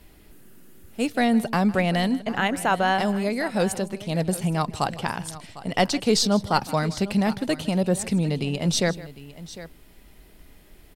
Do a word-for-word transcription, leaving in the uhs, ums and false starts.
Hey friends, I'm Brannon. And I'm Saba. And we are your host of the Cannabis Hangout podcast, an educational platform to connect with the cannabis community and share